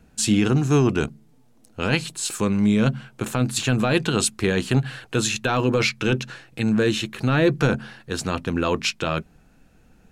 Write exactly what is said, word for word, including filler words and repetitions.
zieren würde. Rechts von mir befand sich ein weiteres Pärchen, das sich darüber stritt, in welche Kneipe es nach dem lautstarken